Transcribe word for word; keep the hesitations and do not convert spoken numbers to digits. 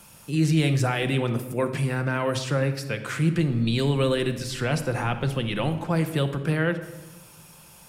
easy anxiety when the four p.m. hour strikes, the creeping meal-related distress that happens when you don't quite feel prepared.